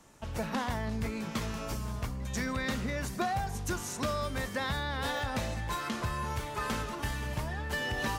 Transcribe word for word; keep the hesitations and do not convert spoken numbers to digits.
behind me, doing his best to slow me down.